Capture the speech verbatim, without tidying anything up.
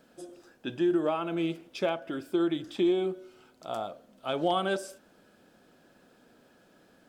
The Deuteronomy chapter thirty-two. Uh, I want us